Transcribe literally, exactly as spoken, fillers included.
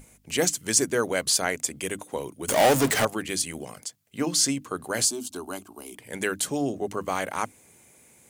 Just visit their website to get a quote with all the coverages you want. You'll see Progressive's direct rate, and their tool will provide op-